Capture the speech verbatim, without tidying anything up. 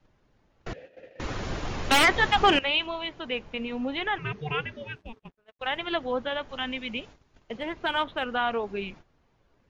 मैं तो देखो नई मूवीज तो देखती नहीं हूँ, मुझे ना ना पुरानी मूवीज बहुत पसंद है, पुरानी मतलब बहुत ज्यादा पुरानी भी नहीं, जैसे सन ऑफ सरदार हो गई,